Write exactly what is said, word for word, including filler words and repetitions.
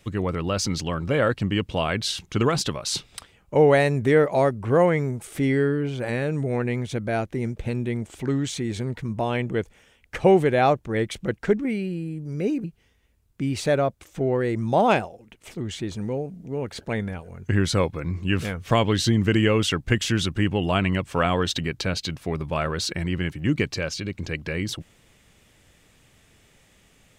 Look at whether lessons learned there can be applied to the rest of us. Oh, and there are growing fears and warnings about the impending flu season combined with COVID outbreaks. But could we maybe be set up for a mild flu season? We'll we'll explain that one. Here's hoping. You've yeah. probably seen videos or pictures of people lining up for hours to get tested for the virus. And even if you do get tested, it can take days.